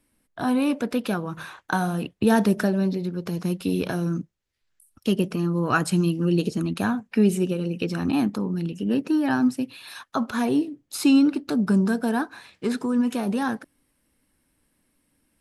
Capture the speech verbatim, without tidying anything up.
अरे पता है क्या हुआ? अ, याद है कल मैंने तुझे बताया था कि अ, क्या कहते हैं वो, आज हमें वो लेके जाने, क्या क्विज वगैरह लेके जाने हैं, तो मैं लेके गई थी आराम से। अब भाई सीन कितना गंदा करा। स्कूल में कह दिया